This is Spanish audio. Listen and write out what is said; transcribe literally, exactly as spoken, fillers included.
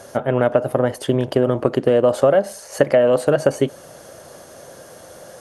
en una plataforma de streaming que dura un poquito de dos horas, cerca de dos horas, así